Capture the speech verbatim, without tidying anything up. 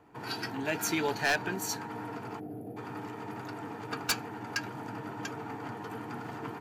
Let's see what happens.